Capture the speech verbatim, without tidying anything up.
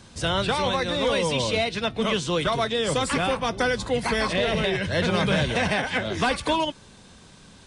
anos, Tchau, não, não existe Edna com dezoito. Tchau, Vaguinho. Só se for batalha de confete com ela aí. Edna velho. Vai de Colombo.